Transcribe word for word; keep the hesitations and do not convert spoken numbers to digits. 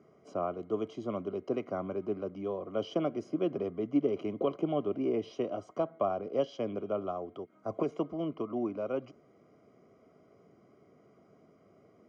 sale dove ci sono delle telecamere della Dior. La scena che si vedrebbe è di lei che in qualche modo riesce a scappare e a scendere dall'auto. A questo punto lui la raggiunge